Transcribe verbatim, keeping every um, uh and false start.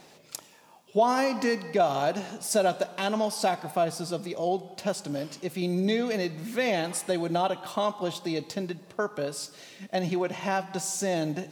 Why did God set out the animal sacrifices of the Old Testament if he knew in advance they would not accomplish the intended purpose and he would have to send